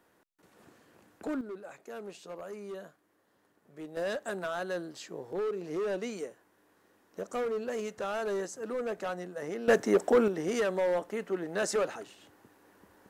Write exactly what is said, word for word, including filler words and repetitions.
كل الأحكام الشرعية بناء على الشهور الهلالية، لقول الله تعالى: يسألونك عن الأهلة قل هي مواقيت للناس والحج.